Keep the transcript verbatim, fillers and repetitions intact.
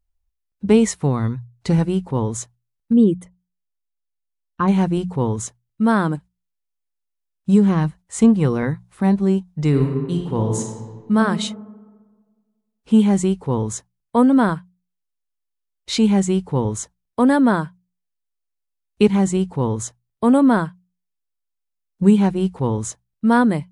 Base form, to have equals. Meet. I have equals. Mom. You have, singular, friendly, do, equals. Maaş. He has equals. Onunla. She has equals. Onunla. It has equals. Onunla. We have equals. Mamy.